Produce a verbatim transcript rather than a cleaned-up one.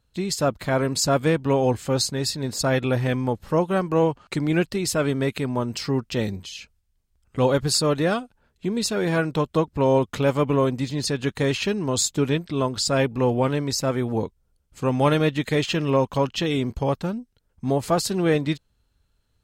Di sab karim save blo all First Nation inside lehem mo program bro community save making one true change. Lo episode ya, yumi save haran totok blo all clever blo indigenous education mo student alongside blo one mi save work. From one education lo culture important, mo fasten we indigenous